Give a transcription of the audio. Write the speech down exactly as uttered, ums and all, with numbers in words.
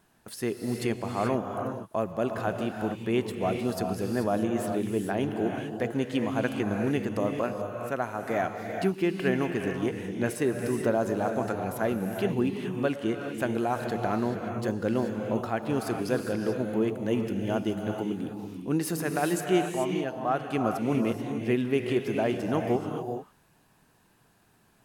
سے اونچے پہاڑوں اور بل کھاتی پرپیچ وادیوں سے گزرنے والی اس ریلوے لائن کو تکنیکی مہارت کے نمونے کے طور پر سراہا گیا، کیونکہ ٹرینوں کے ذریعے نہ صرف دور دراز علاقوں تک رسائی ممکن ہوئی بلکہ سنگلاخ چٹانوں، جنگلوں اور گھاٹیوں سے گزر کر لوگوں کو ایک نئی دنیا دیکھنے کو ملی۔ انیس سو سینتالیس کے ایک قومی اخبار کے مضمون میں ریلوے کے ابتدائی دنوں کو